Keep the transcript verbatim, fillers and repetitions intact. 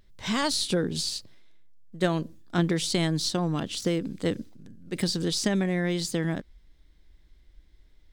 pastors don't understand so much. They, they because of their seminaries, they're not.